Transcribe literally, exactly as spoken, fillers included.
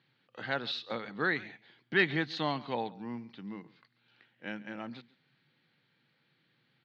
had a, a very big hit song called Room to Move. And, and I'm just